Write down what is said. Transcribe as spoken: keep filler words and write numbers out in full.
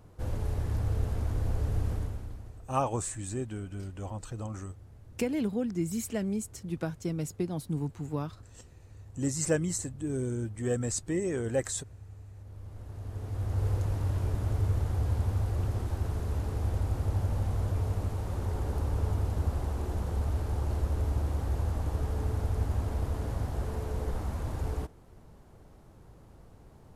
a refusé de, de, de rentrer dans le jeu. Quel est le rôle des islamistes du parti M S P dans ce nouveau pouvoir ? Les islamistes de, du M S P, euh, l'ex